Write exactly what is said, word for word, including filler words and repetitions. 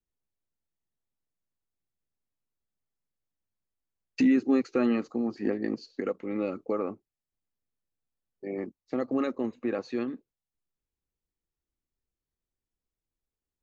Sí, es muy extraño, es como si alguien se estuviera poniendo de acuerdo. Eh, suena como una conspiración.